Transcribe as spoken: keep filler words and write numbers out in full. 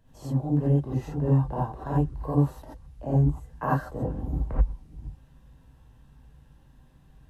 Tirobellet de Schubert par Breitkopf and Hartel.